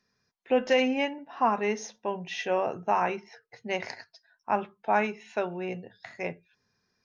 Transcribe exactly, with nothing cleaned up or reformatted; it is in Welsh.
Blodeuyn Mharis bownsio, ddaeth, cnicht, Alpau, Thywyn, chyff.